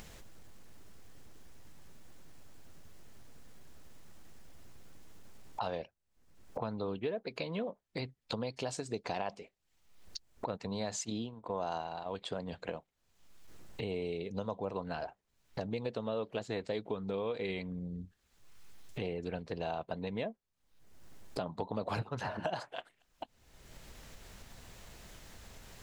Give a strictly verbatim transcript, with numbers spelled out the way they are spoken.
A ver, cuando yo era pequeño, eh, tomé clases de karate, cuando tenía cinco a ocho años, creo. Eh, no me acuerdo nada. También he tomado clases de taekwondo en, eh, durante la pandemia. Tampoco me acuerdo nada.